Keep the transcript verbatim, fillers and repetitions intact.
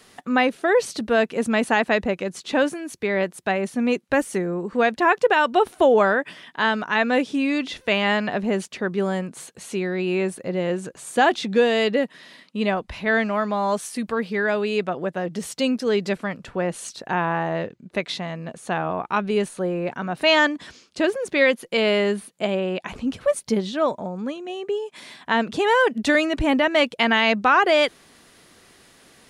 My first book is my sci-fi pick. It's Chosen Spirits by Sumit Basu, who I've talked about before. Um, I'm a huge fan of his Turbulence series. It is such good, you know, paranormal, superhero-y, but with a distinctly different twist uh, fiction. So obviously I'm a fan. Chosen Spirits is a, I think it was digital only maybe, um, came out during the pandemic and I bought it.